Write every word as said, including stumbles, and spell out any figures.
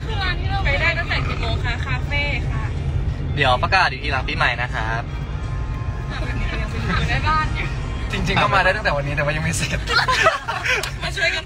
คือร้านที่เราไปได้ตั้งแต่กี่โมงคะคาเฟ่ค่ะเดี๋ยวประกาศอีกทีหลังปีใหม่นะครับวันนี้ยังอยู่ในบ้านอยู่จริงๆก็มาได้ตั้งแต่วันนี้แต่ว่ายังไม่เสร็จมาช่วยกัน